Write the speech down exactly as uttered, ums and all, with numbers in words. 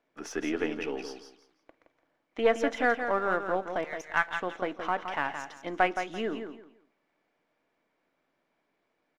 The City of Angels. The Esoteric Order of Role Players Actual Play Podcast invites you